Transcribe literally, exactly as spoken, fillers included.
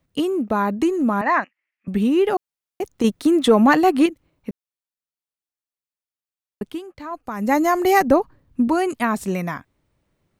ᱤᱧ ᱵᱟᱨ ᱫᱤᱱ ᱢᱟᱲᱟᱝ ᱵᱷᱤᱲ ᱚᱠᱛᱚ ᱛᱤᱠᱤᱱ ᱡᱚᱢᱟᱜ ᱞᱟᱹᱜᱤᱫ ᱯᱟᱨᱠᱤᱝ ᱴᱷᱟᱶ ᱯᱟᱸᱡᱟ ᱧᱟᱢ ᱨᱮᱭᱟᱜ ᱫᱚ ᱵᱟᱹᱧ ᱟᱸᱥ ᱞᱮᱱᱟ ᱾